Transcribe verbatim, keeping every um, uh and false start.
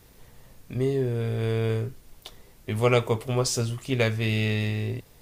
Mais, euh, mais voilà quoi, pour moi Sasuke il avait,